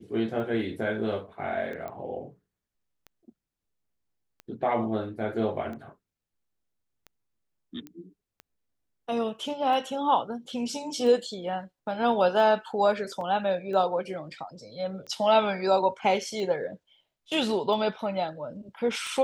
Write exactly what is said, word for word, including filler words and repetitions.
所以它可以在这排，然后就大部分在这个完成。哎呦，听起来挺好的，挺新奇的体验。反正我在坡是从来没有遇到过这种场景，也从来没有遇到过拍戏的人，剧组都没碰见过。可是说